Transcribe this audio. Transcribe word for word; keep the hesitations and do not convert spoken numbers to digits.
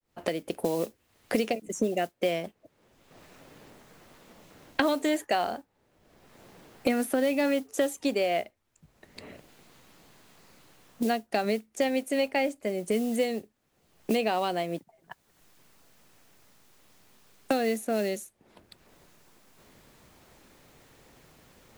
ったりってこう繰り返すシーンがあって。あ、本当ですか？でもそれがめっちゃ好きで、なんかめっちゃ見つめ返してね、全然目が合わないみたいな。そうですそうです。